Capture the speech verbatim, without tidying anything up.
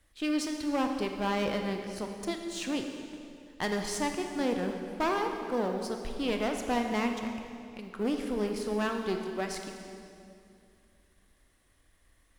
She was interrupted by an exultant shriek, and a second later five gulls appeared as by magic and gleefully surrounded the rescue.